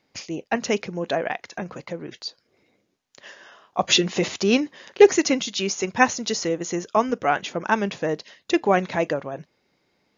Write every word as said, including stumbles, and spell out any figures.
and take a more direct and quicker route. Option fifteen looks at introducing passenger services on the branch from Ammanford to Gwaun Cae Gyrwen.